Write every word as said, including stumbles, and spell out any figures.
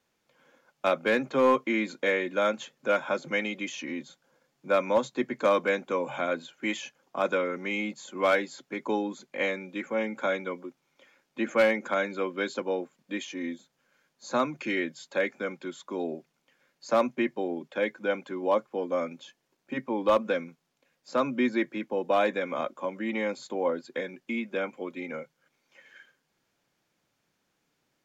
A bento is a lunch that has many dishes. The most typical bento has fish, other meats, rice, pickles, and different kind of different kinds of vegetable dishes. Some kids take them to school. Some people take them to work for lunch. People love them. Some busy people buy them at convenience stores and eat them for dinner.